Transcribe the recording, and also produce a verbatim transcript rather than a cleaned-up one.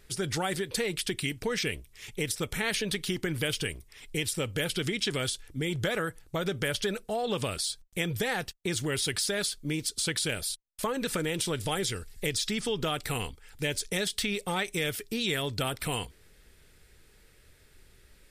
the drive it takes to keep pushing. It's the passion to keep investing. It's the best of each of us made better by the best in all of us. And that is where success meets success. Find a financial advisor at stifel dot com. That's S T I F E L dot com.